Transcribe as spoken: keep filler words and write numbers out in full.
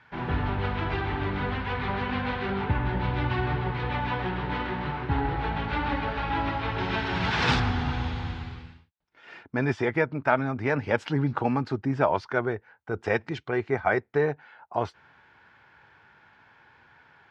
Meine sehr geehrten Damen und Herren, herzlich willkommen zu dieser Ausgabe der Zeitgespräche heute aus